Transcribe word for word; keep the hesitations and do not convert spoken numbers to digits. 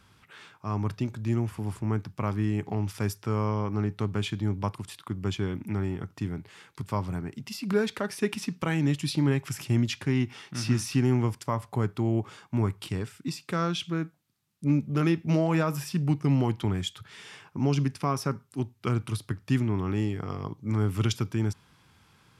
А, Мартин Кадинов в момента прави OnFest, нали, той беше един от батковците, който беше, нали, активен по това време. И ти си гледаш как всеки си прави нещо и си има някаква схемичка и mm-hmm. си е силен в това, в което му е кеф и си кажеш, бе, нали, мога аз да си бутам моето нещо. Може би това сега от ретроспективно, нали, ме връщате и не